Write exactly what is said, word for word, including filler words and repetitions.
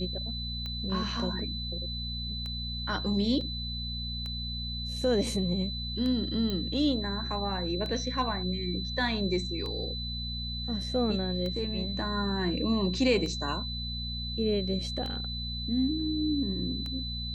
リダに行ったところですね。あ、海そうですね。うんうん。いいな、ハワイ。私、ハワイね、行きたいんですよ。あ、そう行っなんでてすみね。たい。うん、綺麗でした綺麗でした。うーん。